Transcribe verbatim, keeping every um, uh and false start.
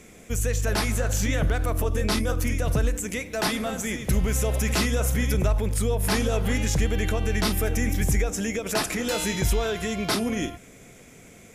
Du bist echt ein mieser G, ein Rapper, vor dem niemand fiet, auch der letzte Gegner, wie man sieht. Du bist auf Tequila Speed und ab und zu auf lila Beat. Ich gebe dir Content, die du verdienst, bis die ganze Liga mich als Killer sieht. Die Swire gegen Kuni.